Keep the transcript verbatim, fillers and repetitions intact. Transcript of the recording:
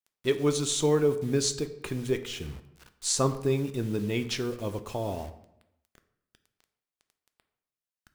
It was a sort of mystic conviction, something in the nature of a call.